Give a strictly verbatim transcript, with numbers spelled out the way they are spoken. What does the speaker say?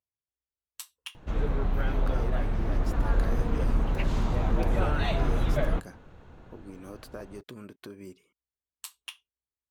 ogwineho otutaagi otundi tubiri.